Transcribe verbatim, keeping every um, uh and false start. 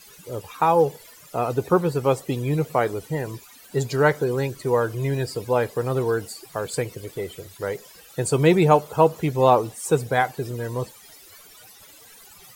of how uh, the purpose of us being unified with Him is directly linked to our newness of life, or in other words, our sanctification, right? And so maybe help help people out. It says baptism there. Most